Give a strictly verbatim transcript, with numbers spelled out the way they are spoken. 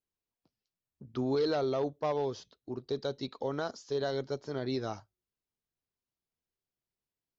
Duela lauzpabost urtetatik hona zera gertatzen ari da?